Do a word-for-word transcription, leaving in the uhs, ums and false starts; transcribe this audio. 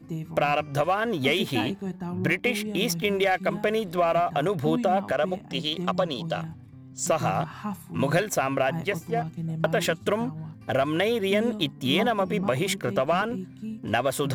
प्रारब्धवान् यैः British east India company द्वारा अनुभूता करमुक्तिः अपनीता। सः मुघल साम्राज्यस्य अतशत्रुं रम्नैरियन् इत्येनमपि बहिष्कृतवान्। नवसुध